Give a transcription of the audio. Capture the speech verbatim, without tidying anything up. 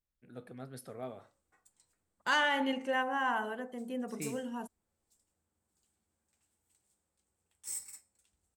lo que más me estorbaba. Ah, en el clavado, ahora te entiendo, porque vos Sí, los haces.